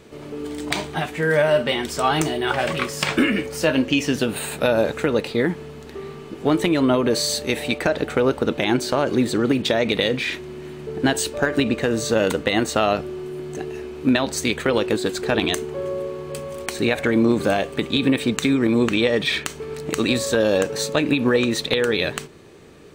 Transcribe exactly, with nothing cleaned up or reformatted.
After uh, bandsawing, I now have these seven pieces of uh, acrylic here. One thing you'll notice, if you cut acrylic with a bandsaw, it leaves a really jagged edge. And that's partly because uh, the bandsaw melts the acrylic as it's cutting it. So you have to remove that, but even if you do remove the edge, it leaves a slightly raised area.